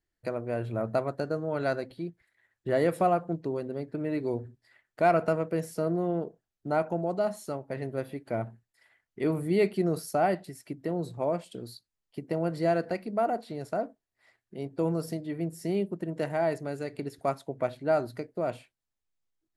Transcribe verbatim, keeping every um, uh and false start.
aquela viagem lá. Eu tava até dando uma olhada aqui, já ia falar com tu, ainda bem que tu me ligou. Cara, eu tava pensando na acomodação que a gente vai ficar. Eu vi aqui nos sites que tem uns hostels que tem uma diária até que baratinha, sabe? Em torno assim de vinte e cinco, trinta reais, mas é aqueles quartos compartilhados. O que é que tu acha?